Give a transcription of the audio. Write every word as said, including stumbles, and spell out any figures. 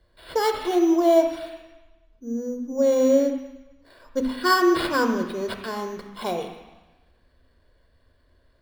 Serve him with, with, with ham sandwiches and hay.